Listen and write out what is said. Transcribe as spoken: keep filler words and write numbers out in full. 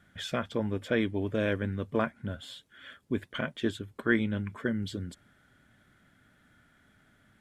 I sat on the table there in the blackness, with patches of green and crimson.